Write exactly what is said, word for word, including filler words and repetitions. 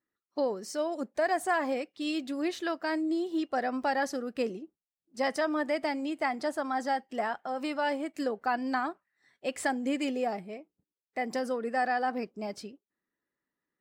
हो, सो उत्तर असं आहे, की ज्यूइश लोकांनी ही परंपरा सुरू केली, ज्याच्यामध्ये त्यांनी त्यांच्या समाजातल्या अविवाहित लोकांना एक संधी दिली आहे, त्यांच्या जोडीदाराला भेटण्याची.